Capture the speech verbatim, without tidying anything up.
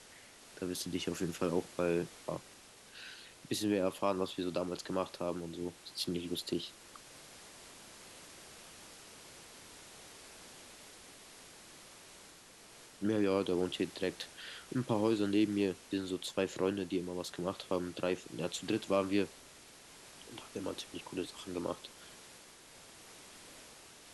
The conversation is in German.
Da wirst du dich auf jeden Fall auch mal ja, ein bisschen mehr erfahren, was wir so damals gemacht haben und so. Das ist ziemlich lustig. Ja, ja, da wohnt hier direkt ein paar Häuser neben mir. Wir sind so zwei Freunde, die immer was gemacht haben. Drei, ja, zu dritt waren wir und haben immer ziemlich coole Sachen gemacht.